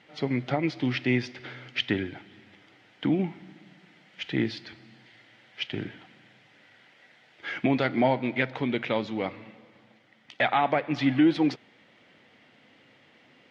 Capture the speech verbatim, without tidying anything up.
Zum Tanz, du stehst still. Du stehst still. Montagmorgen Erdkunde-Klausur. Erarbeiten Sie Lösungs